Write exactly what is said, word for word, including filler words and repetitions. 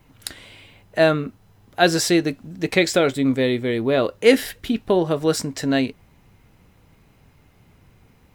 Um, as I say, the the Kickstarter is doing very, very well. If people have listened tonight